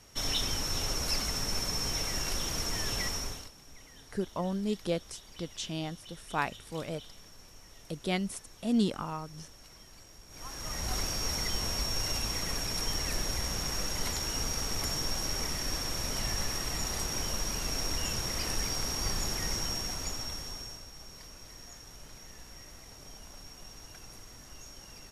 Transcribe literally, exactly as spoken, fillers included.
Could only get the chance to fight for it against any odds.